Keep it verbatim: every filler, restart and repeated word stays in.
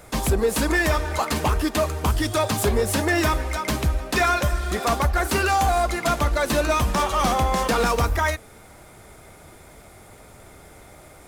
See me, see me up, back, back it up, back it up. See me, see me up, girl. If I back as you love, if I back as you love, uh uh. Girl, I walk